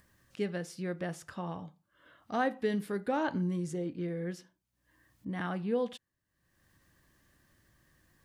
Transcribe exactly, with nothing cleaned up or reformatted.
Give us your best call. I've been forgotten these eight years. Now you'll